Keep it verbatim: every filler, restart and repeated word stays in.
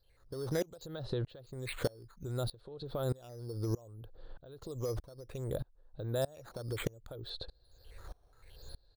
There was no better method of checking this trade than that of fortifying the island of the Ronde, a little above Tabatinga, and there establishing a post.